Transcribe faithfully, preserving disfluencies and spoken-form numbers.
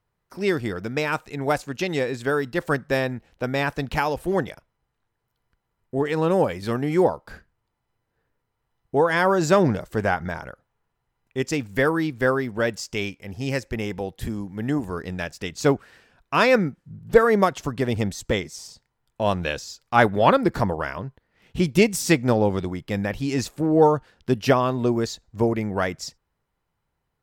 clear here. The math in West Virginia is very different than the math in California or Illinois or New York or Arizona, for that matter. It's a very, very red state, and he has been able to maneuver in that state. So I am very much for giving him space on this. I want him to come around. He did signal over the weekend that he is for the John Lewis Voting Rights